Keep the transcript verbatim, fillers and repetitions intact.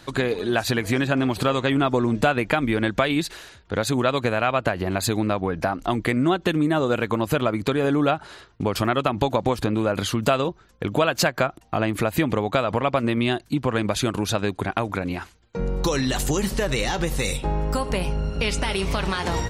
Que las elecciones han demostrado que hay una voluntad de cambio en el país, pero ha asegurado que dará batalla en la segunda vuelta. Aunque no ha terminado de reconocer la victoria de Lula, Bolsonaro tampoco ha puesto en duda el resultado, el cual achaca a la inflación provocada por la pandemia y por la invasión rusa de Ucra- a Ucrania. Con la fuerza de A B C. COPE. Estar informado.